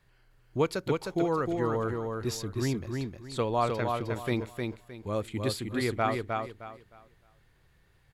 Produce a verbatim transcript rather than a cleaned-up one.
What's at the, What's core, at the core of your, your disagreement? disagreement? So a lot so of times people think, think, well, if you well, disagree, if you disagree about, about